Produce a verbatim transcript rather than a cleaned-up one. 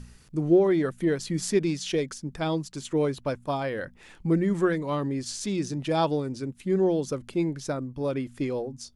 The warrior fears whose cities shakes and towns destroys by fire, maneuvering armies, seas and javelins and funerals of kings on bloody fields.